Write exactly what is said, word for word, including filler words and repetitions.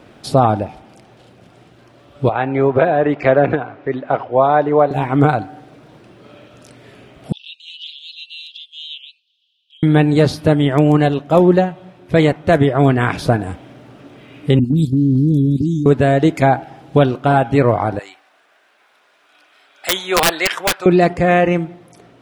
صالح، وأن يبارك لنا في الأقوال والأعمال، وأن يجعلنا جميعا ممن يستمعون القول فيتبعون أحسنه، إنه ولي ذلك والقادر عليه. أيها الإخوة الأكارم،